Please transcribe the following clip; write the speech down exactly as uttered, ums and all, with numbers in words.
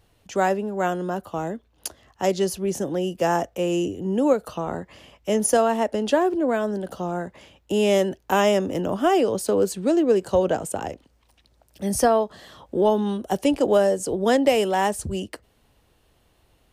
driving around in my car. I just recently got a newer car. And so I had been driving around in the car, and I am in Ohio. So it's really, really cold outside. And so um, I think it was one day last week,